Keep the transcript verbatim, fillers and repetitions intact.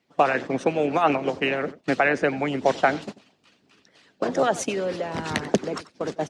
para el consumo humano, lo que me parece muy importante. ¿Cuánto ha sido la, la exportación